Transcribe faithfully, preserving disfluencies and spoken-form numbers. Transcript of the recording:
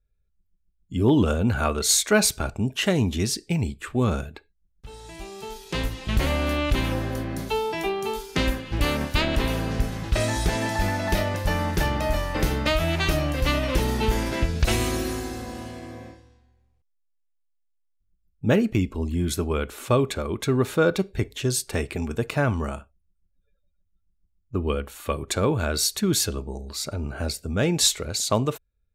You'll learn how the stress pattern changes in each word. Many people use the word photo to refer to pictures taken with a camera. The word photo has two syllables and has the main stress on the